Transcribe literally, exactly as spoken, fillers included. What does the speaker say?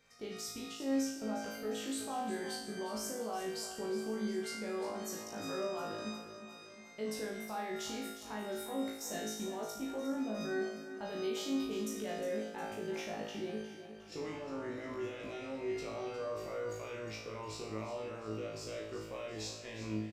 gave speeches about the first responders who lost their lives twenty-four years ago on September eleventh. Interim Fire Chief Tyler Funk says he wants people to remember how the nation came together after the tragedy. So we want to remember that not only to honor our firefighters, but also to honor that sacrifice and